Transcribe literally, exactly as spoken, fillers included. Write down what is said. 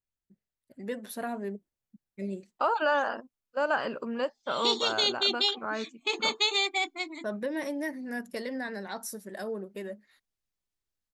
البيض بصراحة بيبقى جميل. اه لا لا لا الأومليت اه ب- لا باكله عادي بصراحة. طب بما ان احنا اتكلمنا عن العطس في الاول وكده،